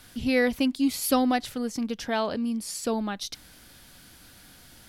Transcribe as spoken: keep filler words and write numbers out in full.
here. Thank you so much for listening to Trail. It means so much to